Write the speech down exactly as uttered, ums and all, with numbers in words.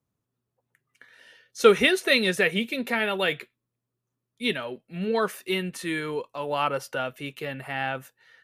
So his thing is that he can kind of like, you know, morph into a lot of stuff. He can have